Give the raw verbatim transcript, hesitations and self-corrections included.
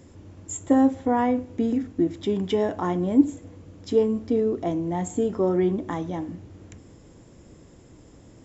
Stir-Fry Beef with Ginger Onions Jian Dui and Nasi Goreng Ayam